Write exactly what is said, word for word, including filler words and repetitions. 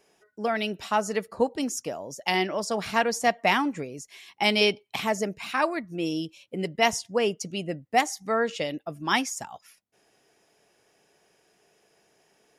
learning positive coping skills and also how to set boundaries. And it has empowered me in the best way to be the best version of myself.